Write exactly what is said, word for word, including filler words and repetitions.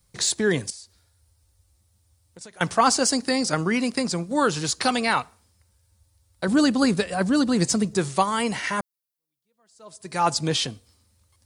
experience. It's like I'm processing things, I'm reading things, and words are just coming out. I really believe that. I really believe it's something divine happening when we give ourselves to God's mission.